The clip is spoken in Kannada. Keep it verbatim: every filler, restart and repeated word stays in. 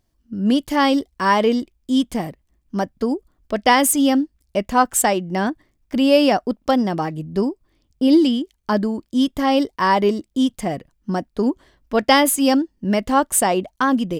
ಮೀಥೈಲ್ ಆರಿಲ್ ಈಥರ್ ಮತ್ತು ಪೊಟ್ಯಾಸಿಯಮ್ ಎಥಾಕ್ಸೈಡ್ನ ಕ್ರಿಯೆಯ ಉತ್ಪನ್ನವಾಗಿದ್ದು, ಇಲ್ಲಿ ಅದು ಈಥೈಲ್ ಆರಿಲ್ ಈಥರ್ ಮತ್ತು ಪೊಟ್ಯಾಸಿಯಮ್ ಮೆಥಾಕ್ಸೈಡ್ ಆಗಿದೆ.